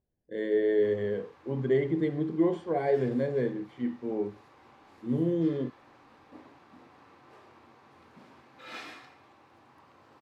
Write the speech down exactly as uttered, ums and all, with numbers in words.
É, o Drake tem muito Ghost Rider, né, velho? Tipo, num.